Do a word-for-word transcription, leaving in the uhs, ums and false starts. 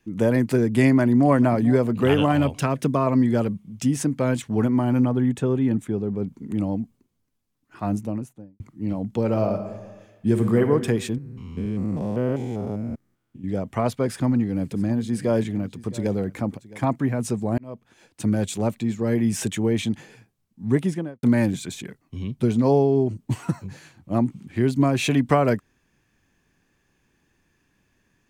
that ain't the game anymore. Now, you have a great lineup top to bottom. You got a decent bench. Wouldn't mind another utility infielder, but, you know, Han's done his thing, you know. But uh, you have a great rotation. You got prospects coming. You're going to have to manage these guys. You're going to have to put together a comp- comprehensive lineup to match lefties, righties, situation. Ricky's going to have to manage this year. Mm-hmm. There's no, um, here's my shitty product.